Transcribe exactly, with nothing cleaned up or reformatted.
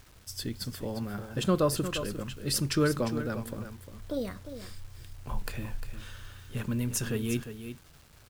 das Zeug zum Vornehmen. Hast du noch das aufgeschrieben? Ist es um die Schule gegangen in dem Fall? Ja. Okay. Ja, man nimmt sich ja jeden